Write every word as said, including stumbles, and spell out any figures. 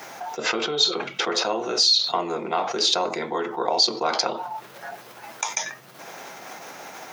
The photos of Tortelvis on the Monopoly-style game board were also blacked out.